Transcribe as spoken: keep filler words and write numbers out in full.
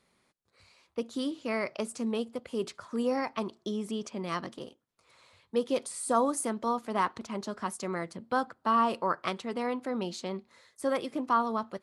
The key here is to make the page clear and easy to navigate. Make it so simple for that potential customer to book, buy, or enter their information so that you can follow up with